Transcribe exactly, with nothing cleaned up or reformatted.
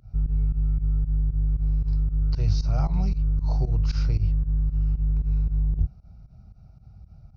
ты самый худший